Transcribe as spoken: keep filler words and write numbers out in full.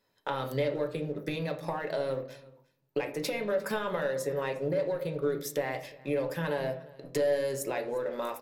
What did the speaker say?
um, networking, being a part of like the Chamber of Commerce and like networking groups that, you know, kind of does like word of mouth